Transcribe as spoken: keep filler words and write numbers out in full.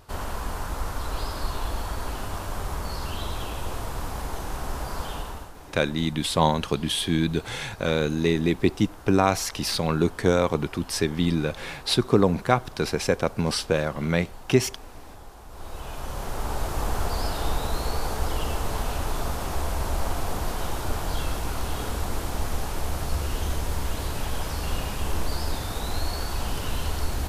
Italie, du centre, du sud, euh, les, les petites places qui sont le cœur de toutes ces villes. Ce que l'on capte, c'est cette atmosphère. Mais qu'est-ce qui...